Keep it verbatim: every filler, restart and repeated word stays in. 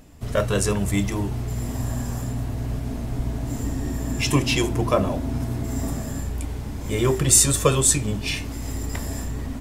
Está trazendo um vídeo instrutivo para o canal. E aí eu preciso fazer o seguinte: